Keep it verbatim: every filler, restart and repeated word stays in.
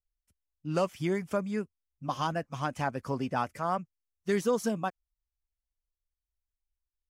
Love hearing from you. Mahan at mahan tavakoli dot com. There's also my